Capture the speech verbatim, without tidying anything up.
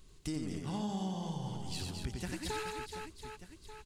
Des méments, ils ont pété un câble.